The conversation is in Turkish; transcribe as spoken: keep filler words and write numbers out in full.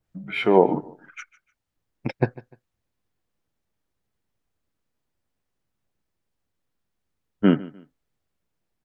Bir şey oldu. Hı.